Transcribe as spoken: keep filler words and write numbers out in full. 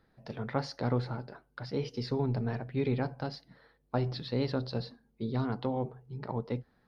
On raske aru saada, kas Eesti suunda määrab Jüri Ratas, valitsuse eesotsas, või Yana Toom ning Audek.